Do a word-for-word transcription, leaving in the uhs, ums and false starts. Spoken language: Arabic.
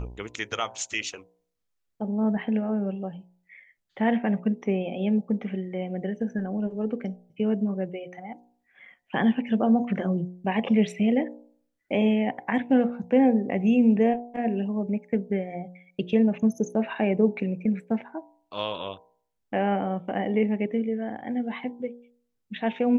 جابت لي دراع بلاي ستيشن. الله، ده حلو قوي والله. تعرف انا كنت ايام ما كنت في المدرسه سنه اولى برضو كان في واد معجبيه، تمام. فانا فاكره بقى الموقف ده قوي، بعت لي رساله. آه عارفه خطنا القديم ده اللي هو بنكتب آه الكلمه في نص الصفحه، يا دوب كلمتين في الصفحه. اه اه. اه، فقال لي فكاتب لي بقى انا بحبك، مش عارفه ايه.